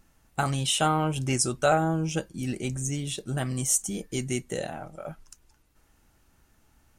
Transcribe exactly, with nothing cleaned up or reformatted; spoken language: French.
En échange des otages, il exige l'amnistie et des terres.